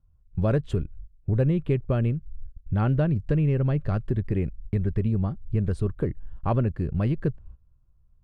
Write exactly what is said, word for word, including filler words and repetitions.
வரச் சொல் உடனே கேட்பானேன் நான்தான் இத்தனை நேரமாய்க் காத்திருக்கிறேன் என்று தெரியுமா என்ற சொற்கள் அவனுக்கு மயக்கத்